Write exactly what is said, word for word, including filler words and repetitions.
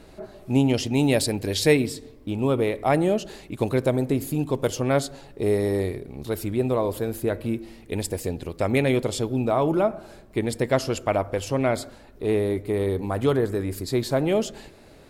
niños y niñas entre seis y nueve años, y concretamente hay cinco personas eh, recibiendo la docencia aquí en este centro. También hay otra segunda aula, que en este caso es para personas eh, que, mayores de dieciséis años,